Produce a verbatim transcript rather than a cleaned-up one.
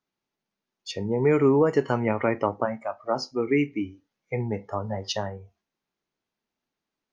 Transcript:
ฉันยังไม่รู้ว่าจะทำอย่างไรต่อไปกับราสเบอร์รี่ปี เอมเม็ตถอนหายใจ